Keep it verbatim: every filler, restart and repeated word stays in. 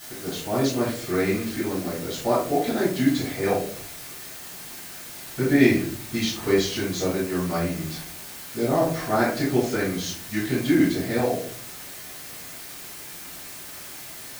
like this? Why is my friend feeling like this? What, what can I do to help? Maybe these questions are in your mind. There are practical things you can do to help.